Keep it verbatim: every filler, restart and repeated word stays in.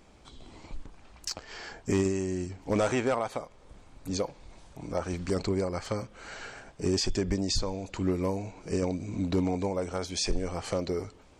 Et on arrive vers la fin, disons. On arrive bientôt vers la fin. Et c'était bénissant tout le long. Et en demandant la grâce du Seigneur afin de